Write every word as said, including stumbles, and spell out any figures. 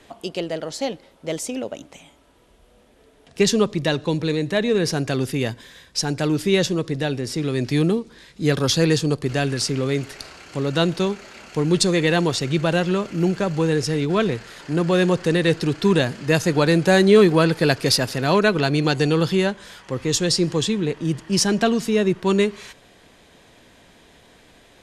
y que el del Rosell del siglo veinte. Que es un hospital complementario del Santa Lucía. Santa Lucía es un hospital del siglo veintiuno y el Rosell es un hospital del siglo veinte. Por lo tanto, por mucho que queramos equipararlo, nunca pueden ser iguales. No podemos tener estructuras de hace cuarenta años igual que las que se hacen ahora, con la misma tecnología, porque eso es imposible. Y, y Santa Lucía dispone